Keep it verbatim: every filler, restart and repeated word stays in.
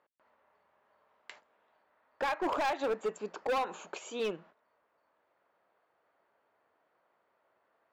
Как ухаживать за цветком фуксин?